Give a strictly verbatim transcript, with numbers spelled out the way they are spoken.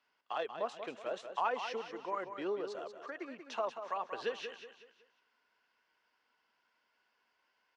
I must confess, I should regard Bill as a pretty tough proposition.